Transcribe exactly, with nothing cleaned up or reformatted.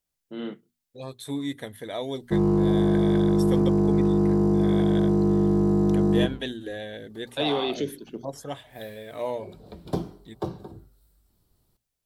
امم. طه دسوقي كان في الأول كان ستاند اب كوميدي، كان آه، كان بيعمل آه، ايوه ايوه، بيطلع في شفته شفته. مسرح اه آه،